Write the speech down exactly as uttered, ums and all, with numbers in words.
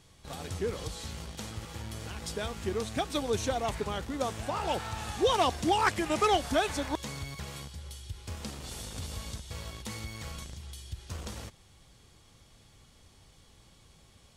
Kiddos knocks down Kiddos, comes in with a shot off the mark, rebound, follow. What a block in the middle, Benson.